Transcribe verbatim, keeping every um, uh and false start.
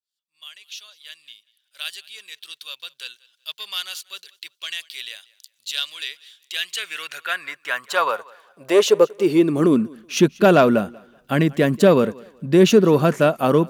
माणेकशॉ यांनी राजकीय नेतृत्वाबद्दल अपमानास्पद टिप्पण्या केल्या, ज्यामुळे त्यांच्या विरोधकांनी त्यांच्यावर देशभक्तीहीन म्हणून शिक्का लावला आणि त्यांच्यावर देशद्रोहाचा आरोप